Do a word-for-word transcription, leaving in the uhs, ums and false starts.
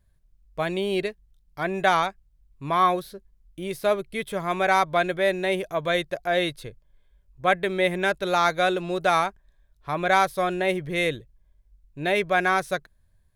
पनीर, अण्डा, मासु ईसभ किछु हमरा बनबय नहि अबैत अछि, बड्ड मेहनत लागल मुदा, हमरासँ नहि भेल, नहि बना सक